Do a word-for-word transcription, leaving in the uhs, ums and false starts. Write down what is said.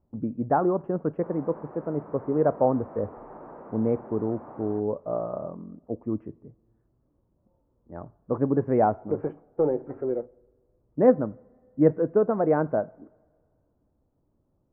bi i da li uopće jednostavno čekati dok se sve to ne isprofilira pa onda se u neku ruku um, uključiti. Ja. Dok ne bude sve jasno. Dok se to ne isprofilira? Ne znam, jer to je ta varijanta.